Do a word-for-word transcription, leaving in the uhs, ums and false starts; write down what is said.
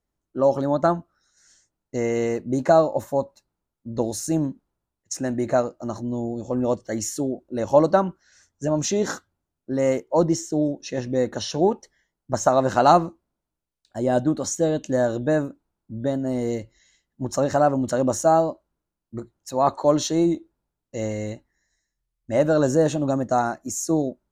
לא אוכלים אותם. בעיקר עופות דורסים, אצלם בעיקר אנחנו יכולים לראות את האיסור לאכול אותם. זה ממשיך לעוד איסור שיש בכשרות, בשר וחלב. היהדות אוסרת לערבב בין אה, מוצרי חלב ומוצרי בשר בצורה כלשהי. אה, מעבר לזה יש לנו גם את האיסור